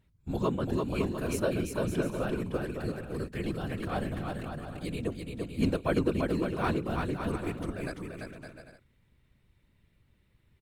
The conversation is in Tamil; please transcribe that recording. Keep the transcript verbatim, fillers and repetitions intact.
முகமது ஒரு தெளிவான காரணம். எனினும் இந்த படுகொலை தாலிபான் பொறுப்பேற்றுள்ளனர்.